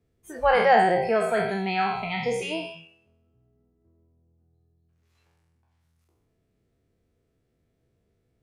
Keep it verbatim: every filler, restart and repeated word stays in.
This is what it does. It feels like the male fantasy.